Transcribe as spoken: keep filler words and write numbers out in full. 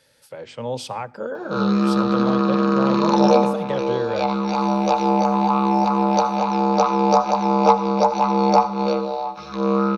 Professional soccer or something like that? Well, what what do you think after hear that?